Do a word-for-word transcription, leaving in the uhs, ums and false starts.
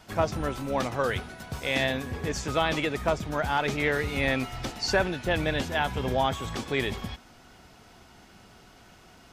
Customers more in a hurry, and it's designed to get the customer out of here in seven to ten minutes after the wash is completed.